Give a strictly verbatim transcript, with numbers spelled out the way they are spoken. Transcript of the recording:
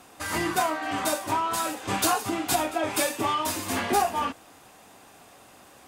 We don't need a call, cause we don't make it wrong. Come on.